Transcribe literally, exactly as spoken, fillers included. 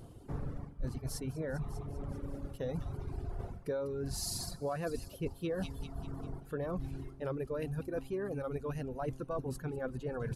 as you can see here. Okay, goes, well, I have it hit here for now, and I'm going to go ahead and hook it up here, and then I'm going to go ahead and light the bubbles coming out of the generator.